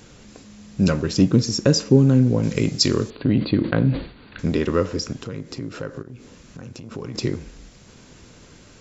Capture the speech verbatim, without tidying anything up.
Number sequence is S four nine one eight zero three two N, and date of birth is the twenty-second of February nineteen forty-two.